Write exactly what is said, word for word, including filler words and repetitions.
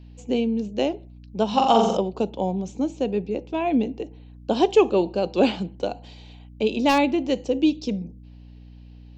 mesleğimizde daha az avukat olmasına sebebiyet vermedi. Daha çok avukat var hatta. E, ileride de tabii ki